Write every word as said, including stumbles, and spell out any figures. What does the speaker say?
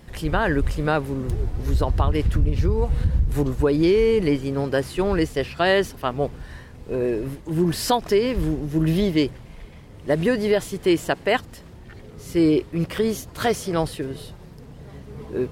Le climat, le climat vous, vous en parlez tous les jours, vous le voyez, les inondations, les sécheresses, enfin bon, euh, vous le sentez, vous, vous le vivez. La biodiversité et sa perte, c'est une crise très silencieuse. Euh,